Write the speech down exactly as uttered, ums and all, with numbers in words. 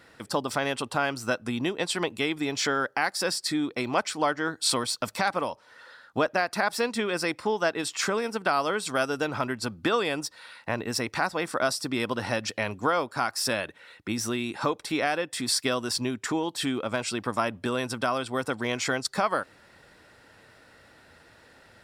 They've told the Financial Times that the new instrument gave the insurer access to a much larger source of capital. What that taps into is a pool that is trillions of dollars rather than hundreds of billions, and is a pathway for us to be able to hedge and grow, Cox said. Beasley hoped, he added, to scale this new tool to eventually provide billions of dollars worth of reinsurance cover.